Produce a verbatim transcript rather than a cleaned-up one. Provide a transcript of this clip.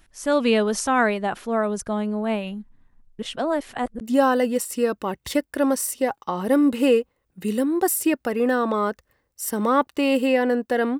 Sylvia was sorry that Flora was going away. विद्यालयस्य पाठ्यक्रमस्य आरम्भे विलम्बस्य परिणामात् समाप्तेः अनन्तरं